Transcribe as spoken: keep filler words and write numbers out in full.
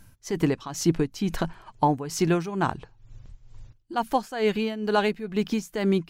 C'étaient les principaux titres. En voici le journal. La force aérienne de la République islamique